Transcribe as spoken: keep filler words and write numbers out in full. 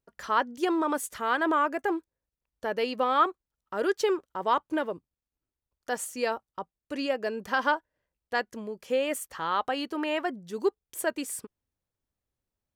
खाद्यं मम स्थानम् आगतं तदैवाम् अरुचिम् अवाप्नवम्। तस्य अप्रियगन्धः तत् मुखे स्थापयितुमेव जुगुप्सति स्म।